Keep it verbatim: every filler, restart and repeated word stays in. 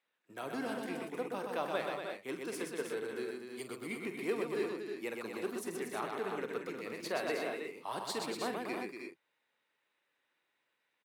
நடுராத்திரி கூட பார்க்காம ஹெல்த் சென்டர்ல இருந்து எங்க வீட்டுக்கே வந்து எனக்கு உதவி செஞ்ச டாக்டர்களை பத்தி நினைச்சாலே ஆச்சரியமா இருக்கு.